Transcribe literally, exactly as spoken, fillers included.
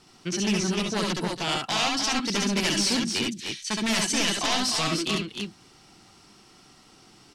Så länge som det går att hoppa av samtidigt som det är helt suddigt. Så att när jag ser ett avstånd i, i